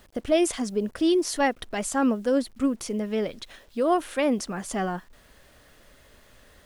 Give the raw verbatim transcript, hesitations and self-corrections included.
The place has been clean swept by some of those brutes in the village. Your friends, Marcella."